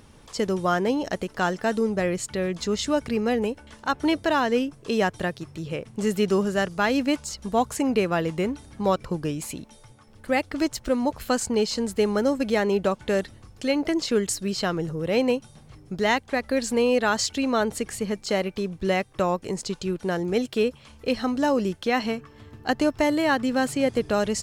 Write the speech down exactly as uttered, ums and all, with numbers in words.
ਜਦੋਂ ਵਾਨਈ ਅਤੇ ਕਾਲਕਾਦੂਨ ਬੈਰਿਸਟਰ ਜੋਸ਼ੂਆ ਕ੍ਰੀਮਰ ਨੇ ਆਪਣੇ ਭਰਾ ਲਈ ਇਹ ਯਾਤਰਾ ਕੀਤੀ ਹੈ, ਜਿਸ ਦੀ ਦੋ ਹਜ਼ਾਰ ਬਾਈ ਵਿੱਚ ਬਾਕਸਿੰਗ ਡੇ ਵਾਲੇ ਦਿਨ ਮੌਤ ਹੋ ਗਈ ਸੀ। ਟਰੈਕ ਵਿੱਚ ਪ੍ਰਮੁੱਖ ਫਸਟ ਨੇਸ਼ਨਜ਼ ਦੇ ਮਨੋਵਿਗਿਆਨੀ ਡਾਕਟਰ ਕਲਿੰਟਨ ਸ਼ੁਲਟਸ ਵੀ ਸ਼ਾਮਿਲ ਹੋ ਰਹੇ ਨੇ। ਬਲੈਕ ਟਰੈਕਰਜ਼ ਨੇ ਰਾਸ਼ਟਰੀ ਮਾਨਸਿਕ ਸਿਹਤ ਚੈਰਿਟੀ ਬਲੈਕ ਡੌਗ ਇੰਸਟੀਟਿਊਟ ਨਾਲ ਮਿਲ ਕੇ ਇਹ ਹਮਲਾ ਉਲੀਕਿਆ ਹੈ ਅਤੇ ਉਹ ਪਹਿਲੇ ਆਦੀਵਾਸੀ ਅਤੇ ਟੌਰਸ